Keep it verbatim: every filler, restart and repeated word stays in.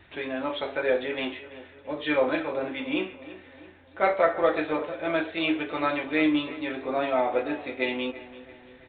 czyli najnowsza seria dziewięć od zielonych, od Nvidia. Karta akurat jest od M S I w wykonaniu gaming, nie w wykonaniu, a w edycji gaming.